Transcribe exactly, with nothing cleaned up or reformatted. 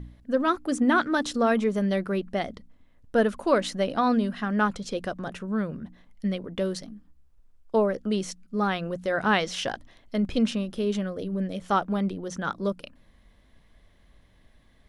The rock was not much larger than their great bed, but of course they all knew how not to take up much room, and they were dozing. Or at least lying with their eyes shut and pinching occasionally when they thought Wendy was not looking.